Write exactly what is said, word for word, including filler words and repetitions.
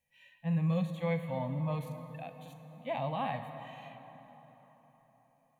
and the most joyful and the most, uh, just, yeah, alive.